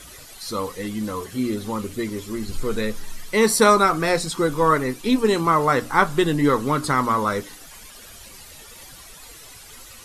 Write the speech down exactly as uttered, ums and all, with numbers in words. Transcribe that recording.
So, and you know, he is one of the biggest reasons for that. And selling out Madison Square Garden. And even in my life, I've been in New York one time in my life.